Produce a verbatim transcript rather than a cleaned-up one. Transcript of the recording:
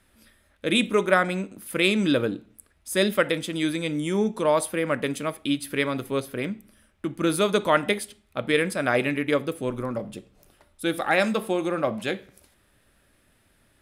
Reprogramming frame level self-attention using a new cross-frame attention of each frame on the first frame to preserve the context, appearance and identity of the foreground object. So if I am the foreground object,